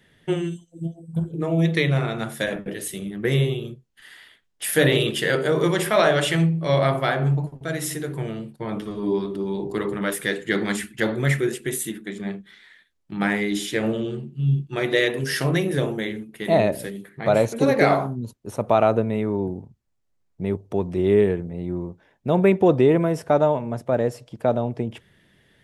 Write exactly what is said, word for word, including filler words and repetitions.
Não, não entrei na, na febre, assim. É bem diferente. Eu, eu, eu vou te falar, eu achei um- a vibe um pouco parecida com, com a do, do Kuroko no Basket, de algumas, de algumas coisas específicas, né? Mas é um, um- uma ideia de um shonenzão mesmo, querendo É, ser. Mas, parece mas que é ele legal. tem essa parada meio, meio poder, meio. Não bem poder, mas cada um, mas parece que cada um tem, tipo,